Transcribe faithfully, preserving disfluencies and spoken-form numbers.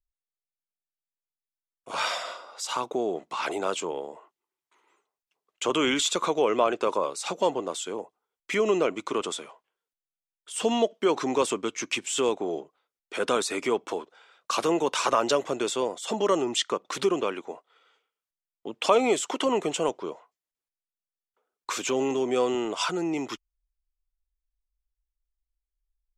사고 많이 나죠. 저도 일 시작하고 얼마 안 있다가 사고 한 번 났어요. 비 오는 날 미끄러져서요. 손목뼈 금가서 몇 주 깁스하고 배달 세 개 엎어 가던 거 다 난장판 돼서 선불한 음식값 그대로 날리고 어, 다행히 스쿠터는 괜찮았고요. 그 정도면 하느님 부...